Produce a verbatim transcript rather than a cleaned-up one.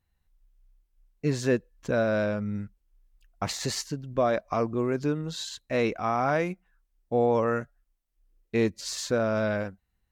is it um, assisted by algorithms, A I, or it's uh,